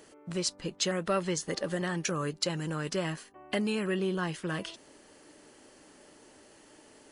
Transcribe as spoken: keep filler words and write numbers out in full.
This picture above is that of an android Geminoid F, an eerily lifelike